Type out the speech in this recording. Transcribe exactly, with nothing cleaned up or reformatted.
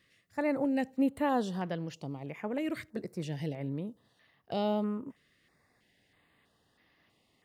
خلينا نقول نتاج هذا المجتمع اللي حوالي، رحت بالاتجاه العلمي.